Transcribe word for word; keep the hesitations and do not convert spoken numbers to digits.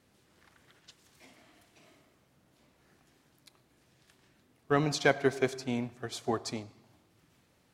Romans chapter fifteen, verse fourteen.